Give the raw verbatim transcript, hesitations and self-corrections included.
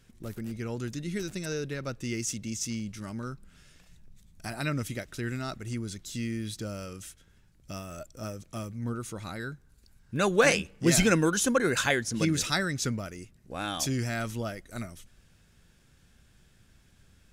like when you get older. Did you hear the thing the other day about the A C D C drummer? I, I don't know if he got cleared or not, but he was accused of uh, of, of murder for hire. No way. And, was yeah. he going to murder somebody, or he hired somebody? He was hiring somebody. Wow. To have like I don't know.